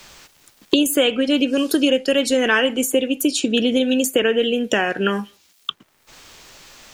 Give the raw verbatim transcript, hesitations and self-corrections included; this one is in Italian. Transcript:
In seguito è divenuto direttore generale dei servizi civili del Ministero dell'Interno.